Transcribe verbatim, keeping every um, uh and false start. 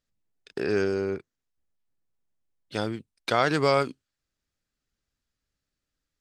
Ee, Yani galiba